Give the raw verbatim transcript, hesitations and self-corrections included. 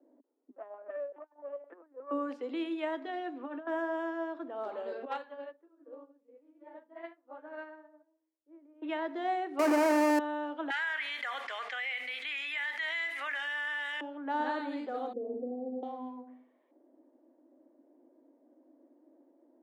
Dans le bois de Toulouse, il y a des voleurs. Dans le bois de Toulouse, il y a des voleurs. Il y a des voleurs. La nuit dans ton train, il y a des voleurs. La nuit dans ton train.